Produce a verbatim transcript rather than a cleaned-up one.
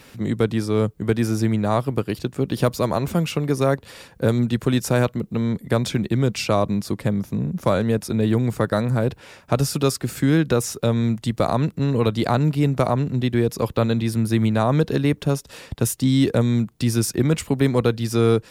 über diese, über diese Seminare berichtet wird. Ich habe es am Anfang schon gesagt, ähm, die Polizei hat mit einem ganz schönen Image-Schaden zu kämpfen, vor allem jetzt in der jungen Vergangenheit. Hattest du das Gefühl, dass ähm, die Beamten oder die angehenden Beamten, die du jetzt auch dann in diesem Seminar miterlebt hast, dass die ähm, dieses Image-Problem oder diese